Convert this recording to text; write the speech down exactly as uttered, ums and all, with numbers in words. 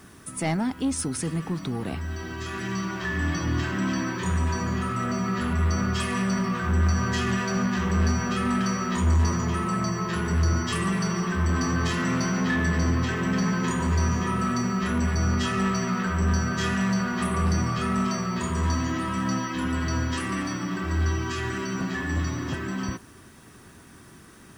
Scena iz susedne kulture.